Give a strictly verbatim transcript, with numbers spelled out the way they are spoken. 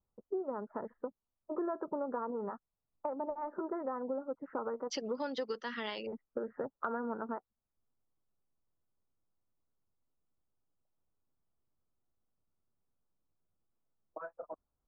কি গান ছাড়ছো? এগুলো তো কোনো গানই না। এ মানে এখনকার গানগুলো হচ্ছে সবার কাছে গ্রহণযোগ্যতা হারায় গেছে আমার মনে হয়।